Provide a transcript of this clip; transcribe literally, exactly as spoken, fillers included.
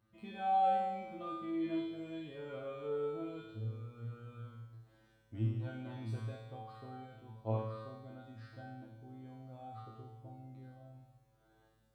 Kirayın knotine fejelte. Minden nemzetet tapsoljatok, harsaljon az Istennek újongások hangja.